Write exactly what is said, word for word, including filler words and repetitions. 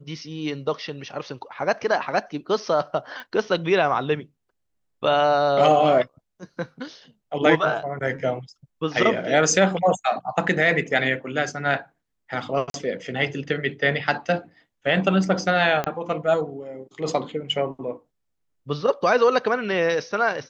دي سي اندكشن مش عارف سنكو... حاجات كده، حاجات كب... قصه قصه كبيره يا معلمي. ف اه اه الله يكون في وبقى عونك يا مصطفى. بالظبط. حقيقة يعني، بس هي خلاص اعتقد هانت يعني، هي كلها سنة، احنا خلاص في, في نهاية الترم الثاني حتى، فانت ناقص لك سنة يا بطل بقى، و- وتخلص على خير ان شاء الله. بالظبط، وعايز اقول لك كمان ان السنه